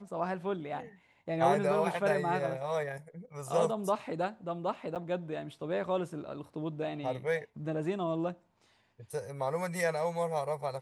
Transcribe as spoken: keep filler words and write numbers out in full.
صباح الفل يعني. يعني هو بالنسبه له عادة مش واحد فارق معاه هي خلاص. اه يعني اه ده بالظبط. مضحي، ده ده مضحي ده بجد يعني، مش طبيعي خالص ال- الاخطبوط ده يعني. حرفيا. ابن لذينه والله. الت- المعلومة دي أنا أول مرة أعرفها على